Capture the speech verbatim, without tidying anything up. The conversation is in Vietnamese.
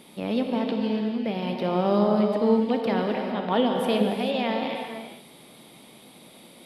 Dạ giống ba tôi nghe vấn đề, trời ơi thương quá trời quá đất, mà mỗi lần xem là thấy